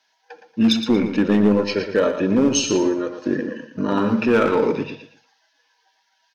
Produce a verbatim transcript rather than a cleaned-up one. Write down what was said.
Gli spunti vengono cercati non solo in Atene, ma anche a Rodi.